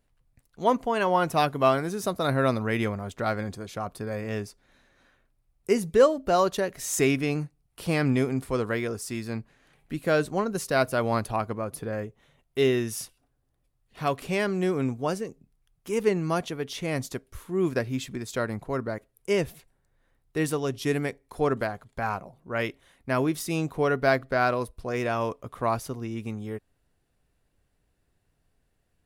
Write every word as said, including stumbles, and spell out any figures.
One point I want to talk about, and this is something I heard on the radio when I was driving into the shop today, is, is Bill Belichick saving Cam Newton for the regular season? Because one of the stats I want to talk about today is how Cam Newton wasn't given much of a chance to prove that he should be the starting quarterback if there's a legitimate quarterback battle, right? Now, we've seen quarterback battles played out across the league in years.